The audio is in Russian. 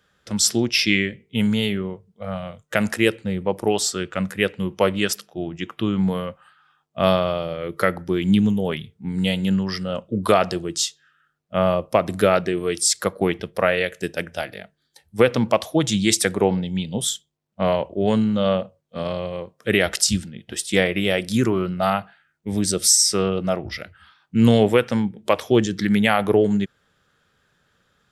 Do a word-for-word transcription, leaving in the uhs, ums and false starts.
В этом случае имею э, конкретные вопросы, конкретную повестку, диктуемую э, как бы не мной. Мне не нужно угадывать, э, подгадывать какой-то проект и так далее. В этом подходе есть огромный минус. Э, он э, реактивный, то есть я реагирую на вызов снаружи. Но в этом подходе для меня огромный